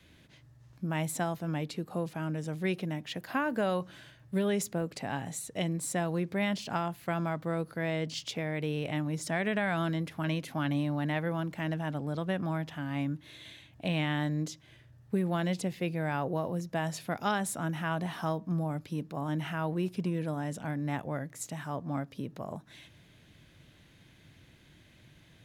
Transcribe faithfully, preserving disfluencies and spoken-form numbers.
myself and my two co-founders of Reconnect Chicago really spoke to us. And so we branched off from our brokerage charity and we started our own in twenty twenty when everyone kind of had a little bit more time. And we wanted to figure out what was best for us on how to help more people and how we could utilize our networks to help more people.